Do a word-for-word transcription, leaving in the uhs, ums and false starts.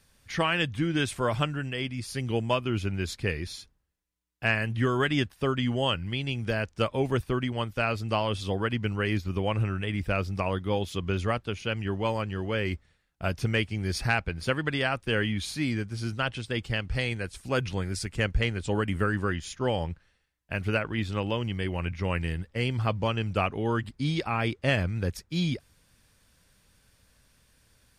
trying to do this for one hundred eighty single mothers in this case, and you're already at thirty-one, meaning that uh, over thirty-one thousand dollars has already been raised with the one hundred eighty thousand dollars goal. So Bezrat Hashem, you're well on your way uh, to making this happen. So everybody out there, you see that this is not just a campaign that's fledgling. This is a campaign that's already very, very strong. And for that reason alone, you may want to join in. aim habonim dot org, E I M, that's E